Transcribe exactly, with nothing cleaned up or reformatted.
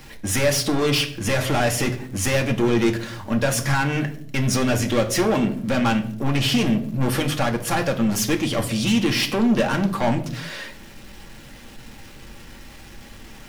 Sehr stoisch, sehr fleißig, sehr geduldig, und das kann in so einer Situation, wenn man ohnehin nur fünf Tage Zeit hat und es wirklich auf jede Stunde ankommt,